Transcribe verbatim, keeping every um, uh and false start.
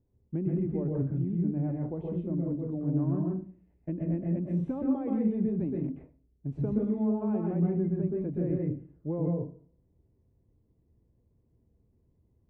Many people are confused and they have questions on what's going on. And, and, and, and some might even think, and some of you online might even think today, well,